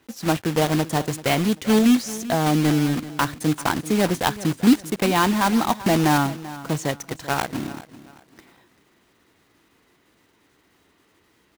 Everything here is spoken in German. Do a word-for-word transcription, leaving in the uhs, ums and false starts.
Zum Beispiel während der Zeit des Dandytums äh, in den achtzehnhundertzwanziger bis achtzehnhundertfünfziger Jahren haben auch Männer Korsett getragen.